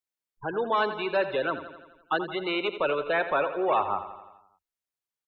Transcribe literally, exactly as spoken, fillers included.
हनुमान जी का जन्म अंजनेरी पर्वत पर हुआ हा।